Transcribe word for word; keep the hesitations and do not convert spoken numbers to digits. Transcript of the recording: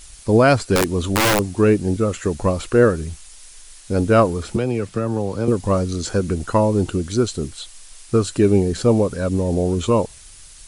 The last date was one of great industrial prosperity, and doubtless many ephemeral enterprises had been called into existence, thus giving a somewhat abnormal result.